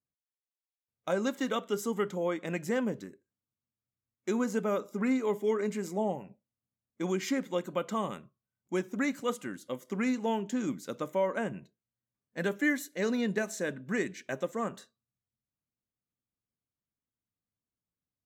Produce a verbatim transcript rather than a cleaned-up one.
I lifted up the silver toy and examined it. It was about three or four inches long. It was shaped like a baton, with three clusters of three long tubes at the far end, and a fierce alien death's head bridge at the front.